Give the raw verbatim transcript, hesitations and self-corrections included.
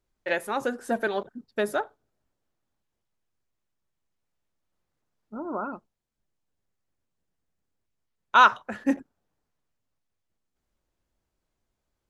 Intéressant. Est-ce que ça fait longtemps que tu fais ça? Oh, wow. Ah!